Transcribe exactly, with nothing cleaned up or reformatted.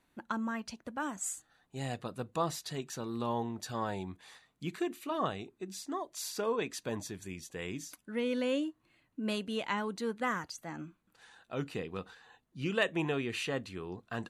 I might take the bus. Yeah, but the bus takes a long time. You could fly. It's not so expensive these days. Really? Maybe I'll do that then. Okay, well, you let me know your schedule and